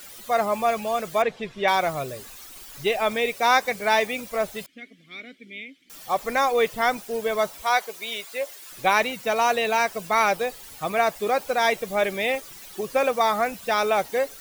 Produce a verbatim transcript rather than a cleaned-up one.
पर हमर मन बड़ खिसिया रहल है जे अमेरिका के ड्राइविंग प्रशिक्षक भारत में अपना ओहिठाम कुव्यवस्था के बीच गाड़ी चला लेला के बाद हमरा तुरंत रात भर में कुशल वाहन चालक